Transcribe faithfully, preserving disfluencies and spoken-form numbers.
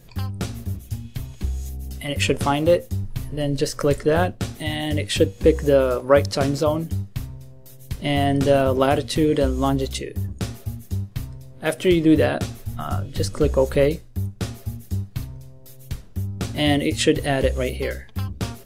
and it should find it. And then just click that and it should pick the right time zone and uh, latitude and longitude. After you do that, uh, just click OK and it should add it right here.